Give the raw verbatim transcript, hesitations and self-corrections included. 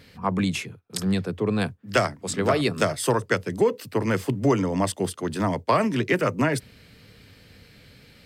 обличие, знаменитое турне да, послевоенное. Да, да, сорок пятый год, турне футбольного московского «Динамо» по Англии, это одна из